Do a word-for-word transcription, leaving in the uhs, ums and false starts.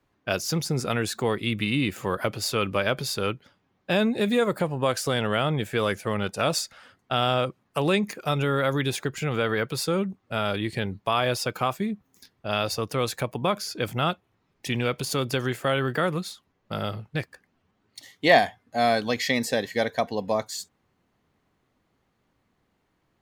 at Simpsons underscore E B E for episode by episode. And if you have a couple bucks laying around and you feel like throwing it to us, uh, a link under every description of every episode. Uh, you can buy us a coffee. Uh, so throw us a couple bucks. If not, two new episodes every Friday regardless. Uh, Nick. Yeah, uh, like Shane said, if you got a couple of bucks,